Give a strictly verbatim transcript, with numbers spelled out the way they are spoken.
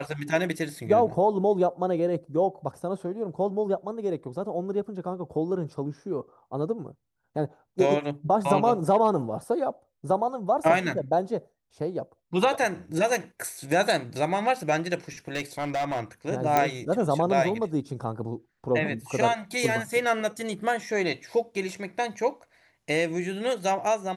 bir tane bitirirsin Ya görevini. kol mol yapmana gerek yok. Bak sana söylüyorum, kol mol yapmana da gerek yok. Zaten onları yapınca kanka kolların çalışıyor. Anladın mı? Yani e, e, Doğru. baş zaman Doğru. zamanın varsa yap. Zamanın varsa kanka Aynen. bence şey yap. Bu zaten zaten zaten zaman varsa bence de push pull legs falan daha mantıklı. Yani Daha z- iyi zaten çalışır, zamanımız daha iyi gidiyor. olmadığı için kanka bu program bu Evet, şu kadar anki full yani bas. senin anlattığın idman şöyle çok gelişmekten çok e, vücudunu zam, az zaman